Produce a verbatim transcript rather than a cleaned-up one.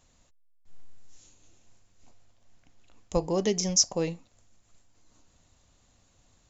погода динской